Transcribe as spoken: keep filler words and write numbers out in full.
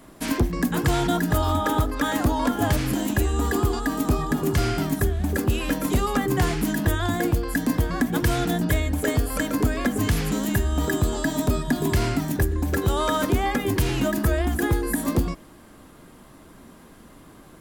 I'm gonna pour out my whole love to you. It's you and I tonight. I'm gonna dance and sing praises to you. Lord, here in your presence.